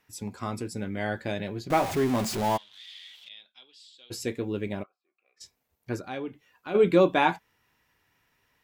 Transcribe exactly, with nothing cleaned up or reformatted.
some concerts in America, and it was about three months long. And I was so sick of living out of a suitcase because I would I would go back